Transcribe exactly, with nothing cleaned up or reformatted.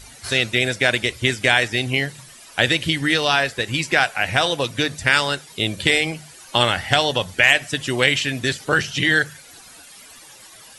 saying Dana's got to get his guys in here. I think he realized that he's got a hell of a good talent in King on a hell of a bad situation this first year.